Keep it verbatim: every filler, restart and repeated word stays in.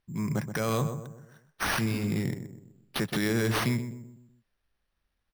mercado, si, si estuviese sin